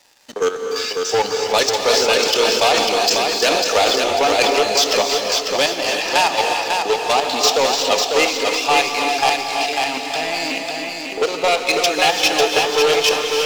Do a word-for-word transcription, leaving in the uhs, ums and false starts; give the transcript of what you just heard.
Former Vice President Joe Biden and Democrats run against Trump. When and how will Biden start a big, high-impact campaign? What about international declaration?